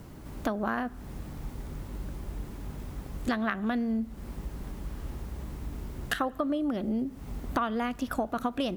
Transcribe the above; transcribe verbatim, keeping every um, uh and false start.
แต่ว่าหลังๆมันเขาก็ไม่เหมือนตอนแรกที่คบอะเขาเปลี่ยน